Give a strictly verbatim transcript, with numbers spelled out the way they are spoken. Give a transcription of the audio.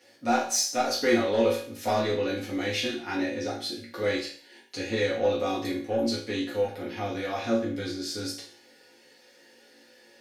That's that's been a lot of valuable information, and it is absolutely great to hear all about the importance of B Corp and how they are helping businesses